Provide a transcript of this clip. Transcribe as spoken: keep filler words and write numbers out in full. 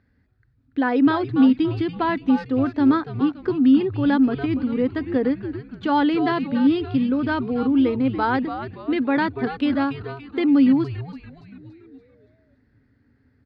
Plymouth meeting च भारती store थमां इक मील कोला मते दूरे तक्कर चौलें दा बीहें किलो दा बोरू लेने बाद में बड़ा थक्के दा ते मायूस